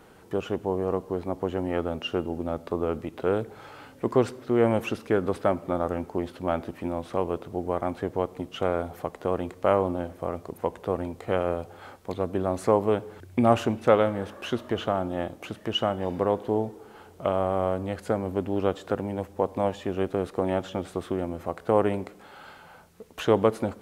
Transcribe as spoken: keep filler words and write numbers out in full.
W pierwszej połowie roku jest na poziomie jeden przecinek trzy dług netto do ebity. Wykorzystujemy wszystkie dostępne na rynku instrumenty finansowe typu gwarancje płatnicze, faktoring pełny, faktoring pozabilansowy. Naszym celem jest przyspieszanie, przyspieszanie obrotu. Nie chcemy wydłużać terminów płatności. Jeżeli to jest konieczne, stosujemy faktoring. Przy obecnych